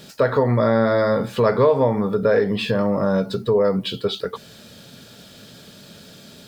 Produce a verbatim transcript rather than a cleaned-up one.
taką flagową, wydaje mi się, tytułem, czy też taką